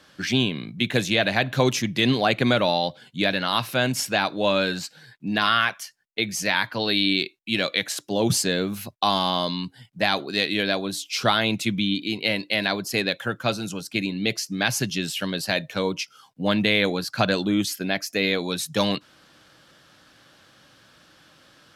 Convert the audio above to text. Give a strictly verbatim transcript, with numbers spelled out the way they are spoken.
regime because you had a head coach who didn't like him at all. You had an offense that was not exactly, you know, explosive, um, that, that, you know, that was trying to be, and, and I would say that Kirk Cousins was getting mixed messages from his head coach. One day it was cut it loose. The next day it was don't